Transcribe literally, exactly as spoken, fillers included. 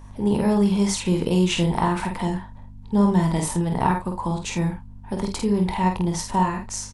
In the early history of Asia and Africa, nomadism and agriculture are the two antagonist facts.